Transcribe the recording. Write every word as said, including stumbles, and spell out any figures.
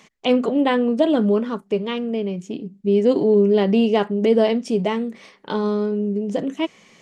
Em cũng đang rất là muốn học tiếng Anh đây này chị. Ví dụ là đi gặp bây giờ em chỉ đang ờ, dẫn khách